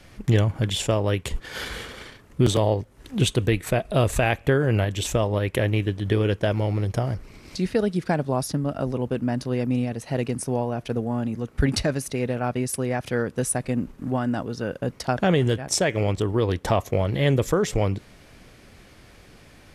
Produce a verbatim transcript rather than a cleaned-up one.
you know, I just felt like it was all just a big fa uh, factor, and I just felt like I needed to do it at that moment in time. Do you feel like you've kind of lost him a little bit mentally? I mean, he had his head against the wall after the one. He looked pretty devastated, obviously, after the second one. That was a, a tough... I mean, the second one's a really tough one. And the first one,